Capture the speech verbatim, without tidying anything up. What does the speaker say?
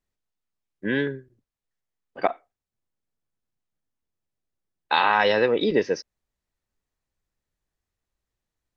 うん。なんか、ああ、いやでもいいですね。